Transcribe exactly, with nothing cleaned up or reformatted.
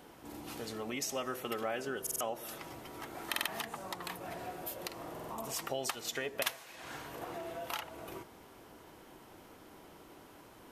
There's a release lever for the riser itself. This pulls just straight back.